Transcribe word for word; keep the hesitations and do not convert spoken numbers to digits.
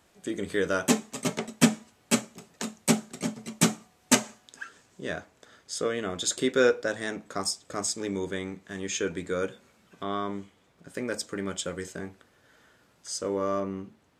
if you can hear that. Yeah, so you know, just keep it that hand const constantly moving, and you should be good. Um, I think that's pretty much everything. So um,